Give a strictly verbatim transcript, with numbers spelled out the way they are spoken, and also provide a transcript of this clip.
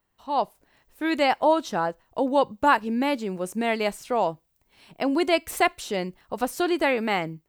half through their orchard of what Buck imagined was merely a straw, and with the exception of a solitary man,